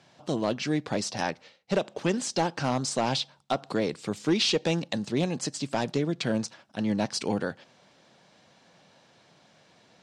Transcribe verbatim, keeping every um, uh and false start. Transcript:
the luxury price tag. Hit up quince.com slash upgrade for free shipping and three sixty-five day returns on your next order.